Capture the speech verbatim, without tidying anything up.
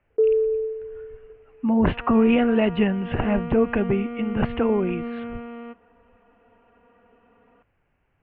Most Korean legends have Dokkaebi in the stories.